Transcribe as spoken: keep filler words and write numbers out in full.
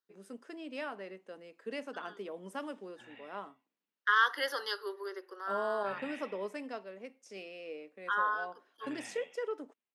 무슨 큰일이야? 나 이랬더니 그래서 나한테 영상을 보여준 거야. 아, 그래서 언니가 그거 보게 됐구나. 어, 그러면서 너 생각을 했지. 그래서 아, 어, 근데 실제로도